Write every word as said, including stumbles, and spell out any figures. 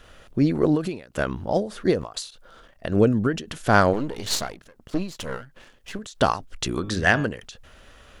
We were looking at them, all three of us, and when Bridget found a sight that pleased her, she would stop to examine it.